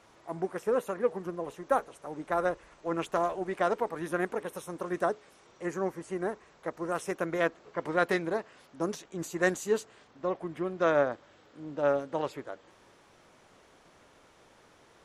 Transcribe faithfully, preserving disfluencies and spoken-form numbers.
amb vocació de servir al conjunt de la ciutat. Està ubicada on està ubicada, però precisament per aquesta centralitat és una oficina que podrà ser també que podrà atendre doncs, incidències del conjunt de, de, de la ciutat.